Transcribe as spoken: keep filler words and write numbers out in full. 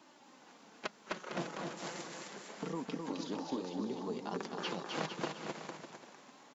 Руки после хуя не вы, а ча-ча-ча.